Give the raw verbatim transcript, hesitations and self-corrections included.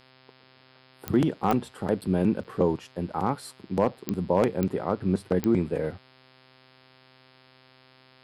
Three armed tribesmen approached and asked what the boy and the alchemist were doing there.